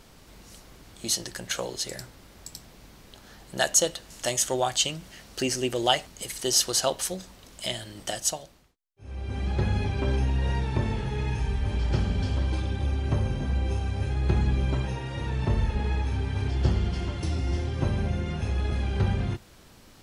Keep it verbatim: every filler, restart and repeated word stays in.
using the controls here. And that's it. Thanks for watching. Please leave a like if this was helpful, and that's all.